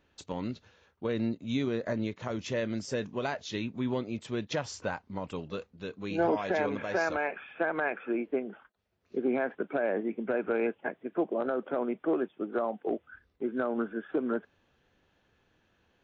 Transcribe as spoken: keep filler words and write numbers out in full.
respond when you and your co-chairman said, well, actually, we want you to adjust that model that, that we no, hired Sam, you on the basis Sam, of? Sam actually thinks if he has the players, he can play very attractive football. I know Tony Pulis, for example, is known as a similar